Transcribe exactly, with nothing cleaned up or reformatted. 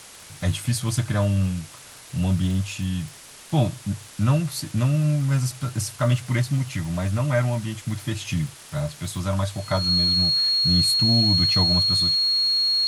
é difícil você criar um, um ambiente... Bom, não, não especificamente por esse motivo, mas não era um ambiente muito festivo. Tá? As pessoas eram mais focadas mesmo em estudo, tinha algumas pessoas